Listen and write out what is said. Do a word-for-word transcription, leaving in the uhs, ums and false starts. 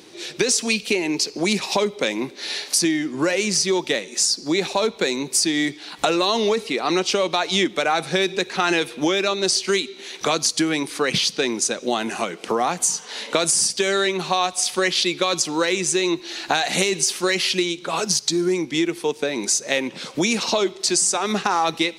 This weekend, we're hoping to raise your gaze. We're hoping to, along with you, I'm not sure about you, but I've heard the kind of word on the street, God's doing fresh things at One Hope, right? God's stirring hearts freshly. God's raising uh, heads freshly. God's doing beautiful things. And we hope to somehow get